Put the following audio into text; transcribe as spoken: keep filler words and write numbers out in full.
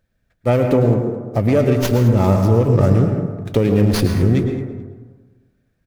dajme tomu, a vyjadriť svoj názor na ňu, ktorý nemusí byť unik,